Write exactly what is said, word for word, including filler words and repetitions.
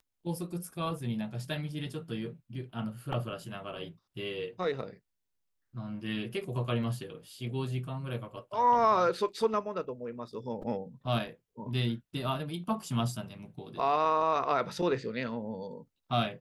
高速使わずになんか下道でちょっとゆゆあのふらふらしながら行って、はいはい。なんで結構かかりましたよ。よん、ごじかんぐらいかかったのかな。ああ、そ、そんなもんだと思います。うんうんはい。うん、で、行って、あ、でも一泊しましたね、向こうで。あーあ、やっぱそうですよね。うんうんはい。